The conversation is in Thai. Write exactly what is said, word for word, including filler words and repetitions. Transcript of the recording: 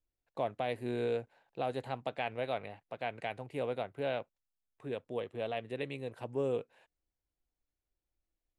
ก่อนไปคือเราจะทำประกันไว้ก่อนไงประกันการท่องเที่ยวไว้ก่อนเพื่อเผื่อป่วยเผื่ออะไรมันจะได้มีเงิน cover